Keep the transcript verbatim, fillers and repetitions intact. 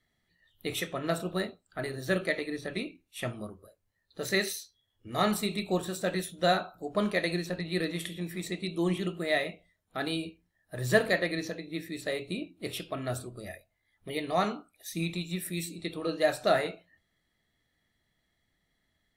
एकशे पन्नास रुपये आणि रिझर्व्ह कॅटेगरीसाठी शंभर रुपये. तसेच नॉन सीटी कोर्सेससाठी सुद्धा ओपन कॅटेगरीसाठी जी रजिस्ट्रेशन फीस आहे ती दोनशे रुपये आहे आणि रिझर्व्ह कॅटेगरीसाठी जी फीस आहे ती एकशे पन्नास रुपये आहे. म्हणजे नॉन सीईटीची फीस इथे थोडं जास्त आहे.